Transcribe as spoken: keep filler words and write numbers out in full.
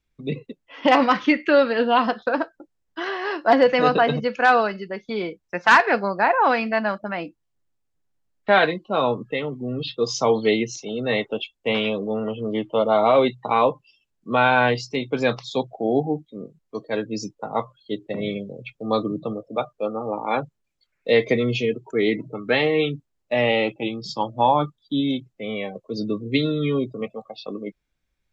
É a Maquituba, exato. Mas você tem vontade de ir pra onde daqui? Você sabe algum lugar ou ainda não também? Cara, então, tem alguns que eu salvei assim, né? Então, tipo, tem alguns no litoral e tal. Mas tem, por exemplo, Socorro, que eu quero visitar, porque tem, né, tipo, uma gruta muito bacana lá. É, quero ir em Engenheiro Coelho também. É, quero ir em São Roque, que tem a coisa do vinho, e também tem um castelo meio